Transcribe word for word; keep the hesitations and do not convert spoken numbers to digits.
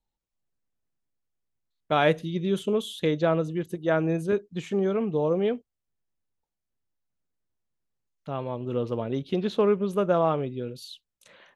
Gayet iyi gidiyorsunuz. Heyecanınızı bir tık yendiğinizi düşünüyorum. Doğru muyum? Tamamdır o zaman. İkinci sorumuzla devam ediyoruz.